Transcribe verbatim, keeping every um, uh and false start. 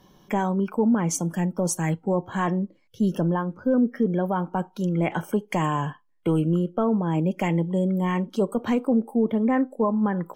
กล่าวมีความหมายสำคัญต่อสายพัวพันที่กำลังเพิ่มขึ้นระหว่างปักกิ่งและแอฟริกาโดยมีเป้าหมายในการดำเนินงานเกี่ยวกับภัยข่มขู่ทางด้านความมั่น